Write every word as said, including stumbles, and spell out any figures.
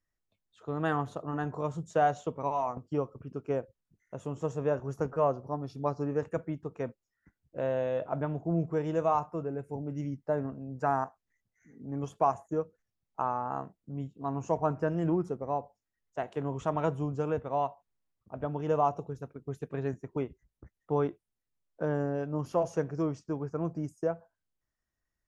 Secondo me non, so- non è ancora successo, però anch'io ho capito che, adesso non so se è vera questa cosa, però mi è sembrato di aver capito che eh, abbiamo comunque rilevato delle forme di vita in- già nello spazio a, mi- ma non so quanti anni luce, però, cioè, che non riusciamo a raggiungerle, però abbiamo rilevato questa- queste presenze qui. Poi eh, non so se anche tu hai visto questa notizia,